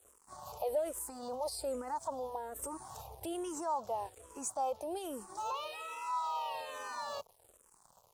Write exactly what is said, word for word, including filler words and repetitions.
Εδώ οι φίλοι μου σήμερα θα μου μάθουν τι είναι η γιόγκα. Είστε έτοιμοι?